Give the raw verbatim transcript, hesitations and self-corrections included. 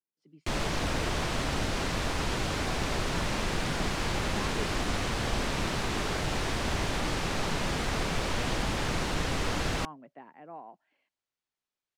to be wrong with that at all.